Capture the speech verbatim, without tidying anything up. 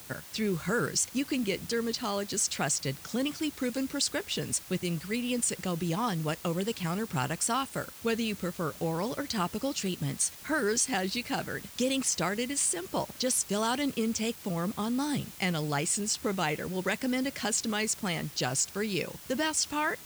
Through Hers, you can get dermatologist-trusted, clinically proven prescriptions with ingredients that go beyond what over-the-counter products offer. Whether you prefer oral or topical treatments, Hers has you covered. Getting started is simple. Just fill out an intake form online, and a licensed provider will recommend a customized plan just for you. The best part?